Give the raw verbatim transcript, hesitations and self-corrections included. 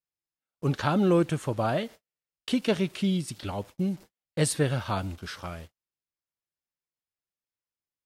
Und kamen Leute vorbei, Kikeriki, sie glaubten, es wäre Hahnengeschrei.